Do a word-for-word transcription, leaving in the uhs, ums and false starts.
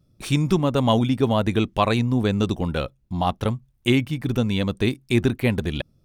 ഹിന്ദുമത മൗലികവാദികൾ പറയുന്നുവെന്നതുകൊണ്ട് മാത്രം ഏകീകൃത നിയമത്തെ എതിർക്കേണ്ടതില്ല